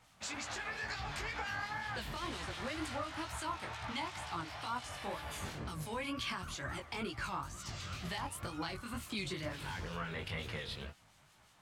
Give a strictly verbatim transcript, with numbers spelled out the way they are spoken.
She's turning the goalkeeper! The finals of Women's World Cup Soccer, next on Fox Sports. Avoiding capture at any cost. That's the life of a fugitive. I can run, they can't catch me.